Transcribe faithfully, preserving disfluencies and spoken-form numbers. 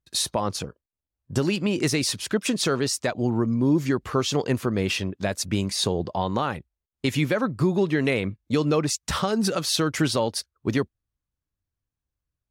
sponsor. Delete Me is a subscription service that will remove your personal information that's being sold online. If you've ever Googled your name, you'll notice tons of search results with your